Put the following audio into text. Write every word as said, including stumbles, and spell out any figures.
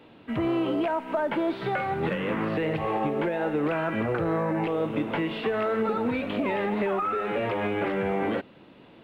Be your physician. Dad said you'd rather I become a beautician, but we can't help it.